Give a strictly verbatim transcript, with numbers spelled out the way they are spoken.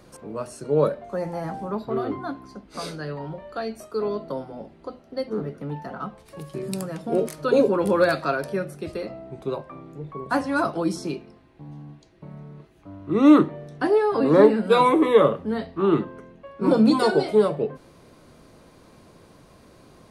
うわすごい。これねホロホロになっちゃったんだよ、うん、もう一回作ろうと思う。これで食べてみたら、うん、もうね本当にホロホロやから気をつけて。本当だ。味は美味しい。うん、味は美味しいよね。めっちゃ美味しいやんね。うん、もう見た目きな粉きな粉